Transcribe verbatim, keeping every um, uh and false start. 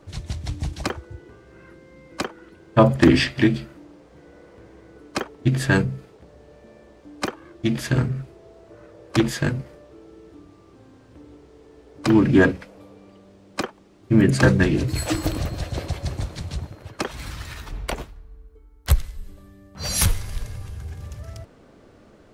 Yap değişiklik. Git sen. Git sen. Git sen. Dur gel. Ümit sen de gel.